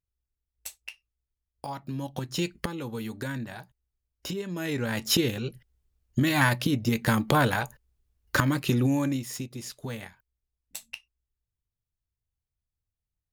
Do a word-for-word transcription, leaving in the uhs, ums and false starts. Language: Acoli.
Ot moko cik pa lobo Uganda tye mairo acel me a ki idye Kampala ka ma kilwongo ni City Square.